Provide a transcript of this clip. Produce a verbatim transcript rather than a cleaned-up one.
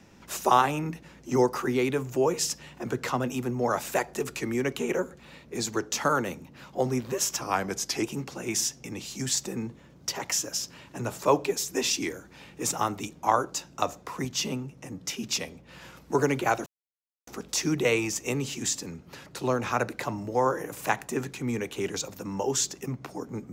find your creative voice and become an even more effective communicator is returning. Only this time it's taking place in Houston, Texas. And the focus this year is on the art of preaching and teaching. We're going to gather for two days in Houston to learn how to become more effective communicators of the most important